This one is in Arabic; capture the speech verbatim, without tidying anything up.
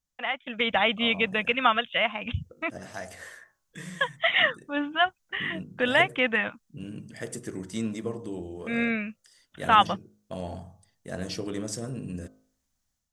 انا قاعد في البيت عادي اه جدا كاني ما عملتش اي حاجه. اي حاجه. بالظبط. كلها بحب كده. مم، حته الروتين دي برضو. آه، امم. يعني انا ش- صعبه. اه يعني انا شغلي مثلا